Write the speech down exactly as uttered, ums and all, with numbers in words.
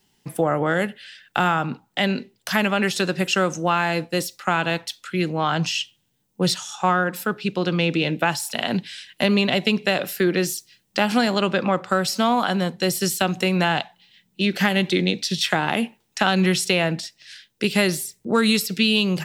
forward, um, and kind of understood the picture of why this product pre-launch was hard for people to maybe invest in. I mean, I think that food is definitely a little bit more personal, and that this is something that you kind of do need to try to understand, because we're used to being